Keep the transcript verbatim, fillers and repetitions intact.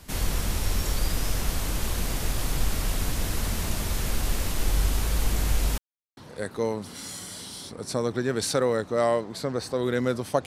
Jako, ať se na to klidně vyserou, jako já už jsem ve stavu, kde mi to fakt